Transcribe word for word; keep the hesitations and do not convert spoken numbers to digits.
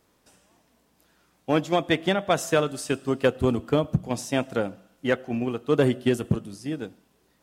onde uma pequena parcela do setor que atua no campo concentra e acumula toda a riqueza produzida,